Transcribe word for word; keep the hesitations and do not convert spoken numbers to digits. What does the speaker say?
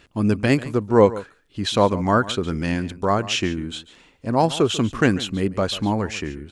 On the bank of the brook he saw the marks of the man's broad shoes, and also some prints made by smaller shoes.